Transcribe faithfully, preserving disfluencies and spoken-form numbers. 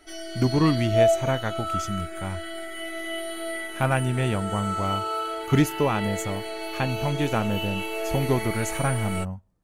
누구를 위해 살아가고 계십니까? 하나님의 영광과 그리스도 안에서 한 형제자매된 성도들을 사랑하며